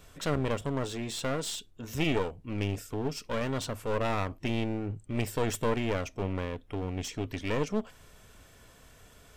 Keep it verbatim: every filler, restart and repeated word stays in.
Ξαναμοιραστώ μαζί σας δύο μύθους. Ο ένας αφορά την μυθοϊστορία, ας πούμε, του νησιού της Λέσβου